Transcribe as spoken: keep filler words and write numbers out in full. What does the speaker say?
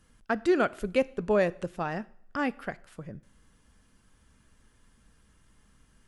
I do not forget the boy at the fire. I crack for him.